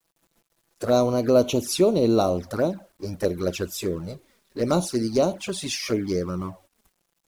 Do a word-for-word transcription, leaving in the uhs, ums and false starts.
Tra una glaciazione e l'altra, interglaciazioni, le masse di ghiaccio si scioglievano.